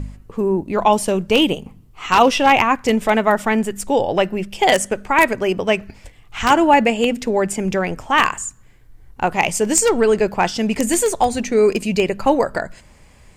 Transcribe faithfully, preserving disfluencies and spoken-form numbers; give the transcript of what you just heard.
who you're also dating. How should I act in front of our friends at school? Like, we've kissed, but privately, but like, how do I behave towards him during class? Okay, so this is a really good question because this is also true if you date a coworker.